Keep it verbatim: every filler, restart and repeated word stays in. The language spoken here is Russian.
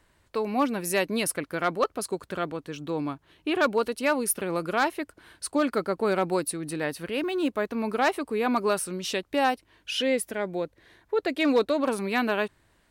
то можно взять несколько работ, поскольку ты работаешь дома, и работать. Я выстроила график, сколько какой работе уделять времени, и по этому графику я могла совмещать пять-шесть работ. Вот таким вот образом я наращиваю.